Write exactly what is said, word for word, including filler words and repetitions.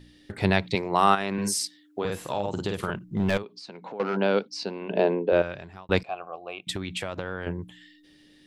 connecting lines with all the different notes and quarter notes and and uh, and how they kind of relate to each other. And